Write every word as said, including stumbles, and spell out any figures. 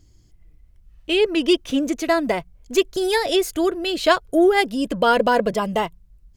एह् मिगी खिंझ चढ़ांदा ऐ जे कि'यां एह् स्टोर म्हेशा उ'ऐ गीत बार बार बजांदा ऐ।